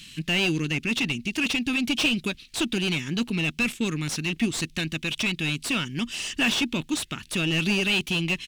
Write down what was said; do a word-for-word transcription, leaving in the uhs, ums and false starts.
euro dai precedenti trecentoventicinque, sottolineando come la performance del più settanta per cento a inizio anno lasci poco spazio al re-rating,